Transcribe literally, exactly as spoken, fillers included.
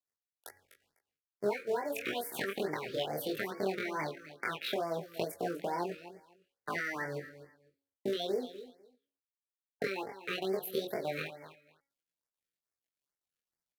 What, what is Chris talking about here? Is he talking about, like, actual physical blood? Um, maybe? But I think it's deeper than that.